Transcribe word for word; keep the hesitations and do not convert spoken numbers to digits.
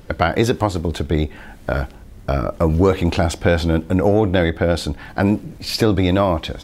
about, is it possible to be a, a, a working class person, an ordinary person, and still be an artist?